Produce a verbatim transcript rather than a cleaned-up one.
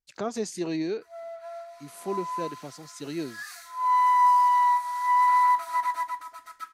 Quand c'est sérieux, il faut le faire de façon sérieuse.